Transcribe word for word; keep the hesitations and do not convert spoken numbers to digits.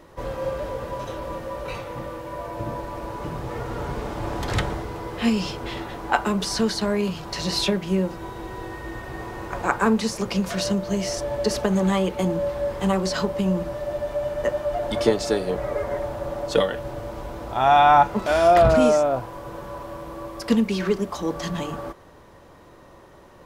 Hi, I'm so sorry to disturb you. I I'm just looking for some place to spend the night, and, and I was hoping that... You can't stay here. Sorry. Ah. Uh, uh... Please. It's gonna be really cold tonight.